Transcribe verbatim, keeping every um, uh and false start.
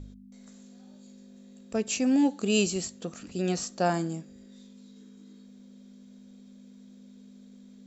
почему кризис в туркменистане